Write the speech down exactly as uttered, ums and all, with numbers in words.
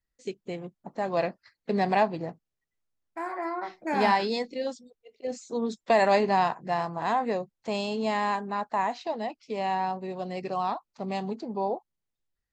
que teve até agora. Foi Mulher Maravilha. E Caraca! aí, entre os, entre os, os super-heróis da, da Marvel, tem a Natasha, né? Que é a Viúva Negra lá. Também é muito boa.